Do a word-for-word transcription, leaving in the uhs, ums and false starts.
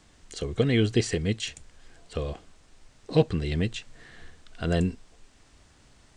So we're going to use this image. So open the image and then